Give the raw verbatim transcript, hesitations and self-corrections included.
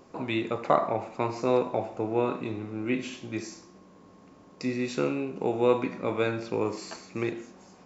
be a part of council of the world in which this decision over big events was made